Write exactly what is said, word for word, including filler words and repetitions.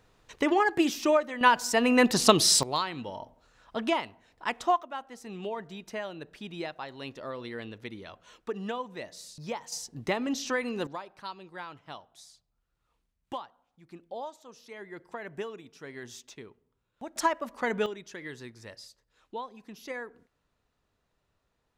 They want to be sure they're not sending them to some slime ball. Again, I talk about this in more detail in the P D F I linked earlier in the video. But know this, yes, demonstrating the right common ground helps. But you can also share your credibility triggers too. What type of credibility triggers exist? Well, you can share